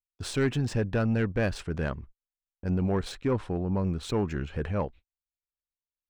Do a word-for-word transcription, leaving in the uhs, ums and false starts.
The surgeons had done their best for them, and the more skillful among the soldiers had helped.